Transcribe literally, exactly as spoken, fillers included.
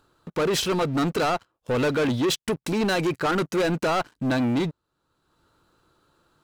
ಪರಿಶ್ರಮದ ನಂತರ ಹೊಲಗಳು ಎಷ್ಟು ಕ್ಲೀನ್ ಆಗಿ ಕಾಣುತ್ತವೆ ಅಂತ ನಂಗ್ ನಿಜ